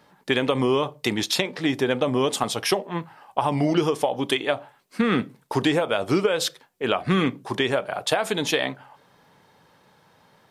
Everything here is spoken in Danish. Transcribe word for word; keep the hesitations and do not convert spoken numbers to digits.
Det er dem, der møder det mistænkelige, det er dem, der møder transaktionen og har mulighed for at vurdere, hmm, kunne det her være hvidvask, eller hmm, kunne det her være terrorfinansiering?